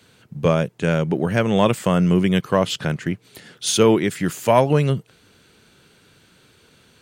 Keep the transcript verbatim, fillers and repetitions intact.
but uh, but we're having a lot of fun moving across country. So if you're following